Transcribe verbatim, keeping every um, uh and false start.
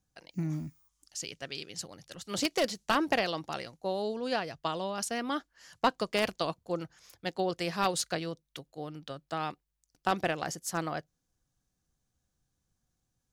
niin kuin, mm. siitä Viivin suunnittelusta. No sitten tietysti Tampereella on paljon kouluja ja paloasema. Pakko kertoa, kun me kuultiin hauska juttu, kun tota, tamperelaiset sanoivat, että